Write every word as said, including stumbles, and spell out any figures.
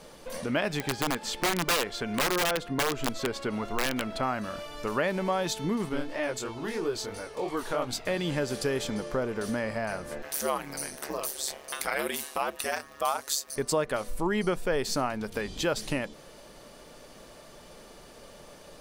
The magic is in its spring base and motorized motion system with random timer. The randomized movement adds a realism that overcomes any hesitation the predator may have. Drawing them in close. Coyote, bobcat, fox. It's like a free buffet sign that they just can't